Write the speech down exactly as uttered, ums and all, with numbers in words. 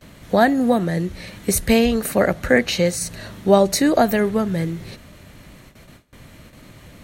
One woman is paying for a purchase while two other women